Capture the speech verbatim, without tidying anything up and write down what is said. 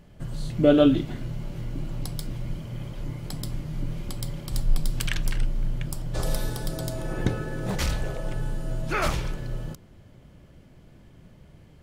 Bella lì.